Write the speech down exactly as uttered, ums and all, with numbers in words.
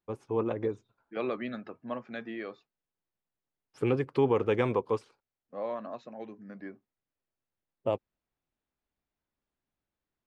بس هو الاجازه. يلا بينا، انت بتتمرن في نادي ايه اصلا؟ في نادي اكتوبر ده جنبك اصلا. اه انا اصلا عضو في النادي ده. طب